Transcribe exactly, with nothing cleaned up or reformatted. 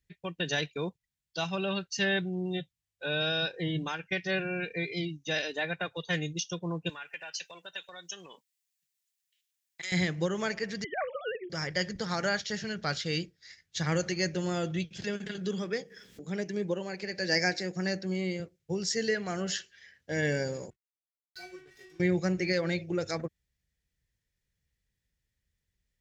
করতে যায় কেউ, তাহলে হচ্ছে উম, আহ, এই মার্কেটের এই জায়- জায়গাটা কোথায়, নির্দিষ্ট কোনো কি মার্কেট আছে কলকাতায় করার জন্য? হ্যাঁ হ্যাঁ, বড় মার্কেট যদি, তো এটা কিন্তু হাওড়া স্টেশনের পাশেই। হাওড়া থেকে তোমার দুই কিলোমিটার দূর হবে। ওখানে তুমি বড় মার্কেট একটা জায়গা আছে, ওখানে তুমি হোলসেলে মানুষ, আহ, তুমি ওখান থেকে অনেকগুলা কাপড়